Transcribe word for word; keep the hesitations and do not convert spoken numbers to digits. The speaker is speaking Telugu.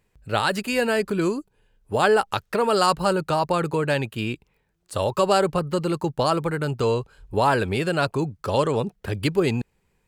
రాజకీయ నాయకులు వాళ్ళ అక్రమ లాభాలు కాపాడుకోడానికి చౌకబారు పద్ధతులకు పాల్పడటంతో వాళ్ళ మీద నాకు గౌరవం తగ్గిపోయింది.